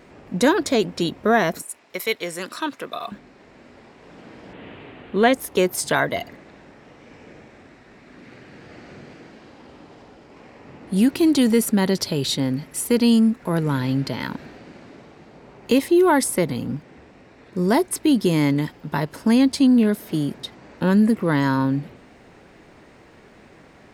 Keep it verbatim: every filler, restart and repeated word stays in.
Don't take deep breaths if it isn't comfortable. Let's get started. You can do this meditation sitting or lying down. If you are sitting, let's begin by planting your feet on the ground